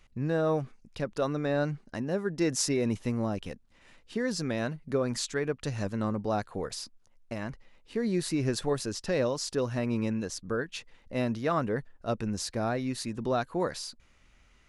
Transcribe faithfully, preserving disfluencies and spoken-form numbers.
No, kept on the man, I never did see anything like it. Here is a man going straight up to heaven on a black horse. And here you see his horse's tail still hanging in this birch, and yonder, up in the sky, you see the black horse.